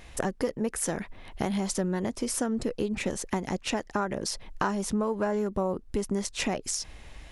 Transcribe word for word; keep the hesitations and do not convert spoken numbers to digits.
A good mixer and has the magnetism to interest and attract others are his most valuable business traits.